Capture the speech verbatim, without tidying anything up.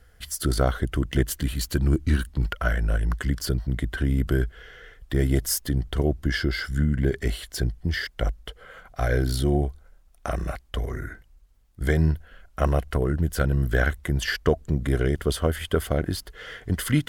nichts zur Sache tut, letztlich ist er nur irgendeiner im glitzernden Getriebe der jetzt in tropischer Schwüle ächzenden Stadt, also Anatol. Wenn Anatol mit seinem Werk ins Stocken gerät, was häufig der Fall ist, entflieht